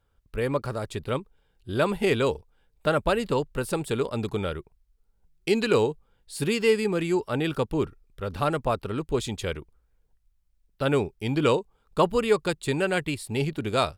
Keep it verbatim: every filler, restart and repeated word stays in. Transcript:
ప్రేమ కథా చిత్రం 'లమ్హే'లో తన పనితో ప్రశంసలు అందుకున్నారు, ఇందులో శ్రీదేవి మరియు అనిల్ కపూర్ ప్రధాన పాత్రలు పోషించారు, తను ఇందులో కపూర్ యొక్క చిన్ననాటి స్నేహితుడుగా.